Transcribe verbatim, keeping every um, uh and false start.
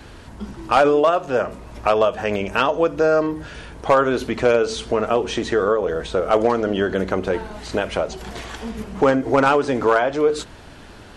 I love them. I love hanging out with them. Part of it is because when, oh, she's here earlier, so I warned them you're going to come take snapshots. When when I was in graduate school,